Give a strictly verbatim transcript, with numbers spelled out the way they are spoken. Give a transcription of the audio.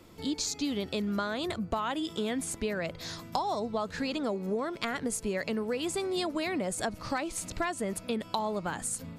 each student in mind, body, and spirit, all while creating a warm atmosphere and raising the awareness of Christ's presence in all of us.